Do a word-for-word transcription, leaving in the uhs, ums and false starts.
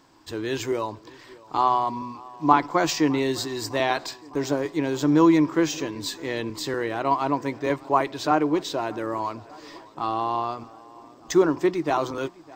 of Israel. Um, my question is, is that there's a, you know, there's a million Christians in Syria. I don't, I don't think they've quite decided which side they're on. Uh, two hundred fifty thousand of those